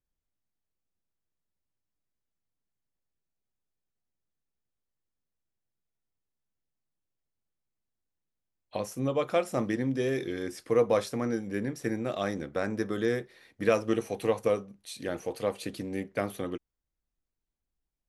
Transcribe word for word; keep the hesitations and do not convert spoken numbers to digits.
Aslında bakarsan benim de e, spora başlama nedenim seninle aynı. Ben de böyle biraz böyle fotoğraflar, yani fotoğraf çekindikten sonra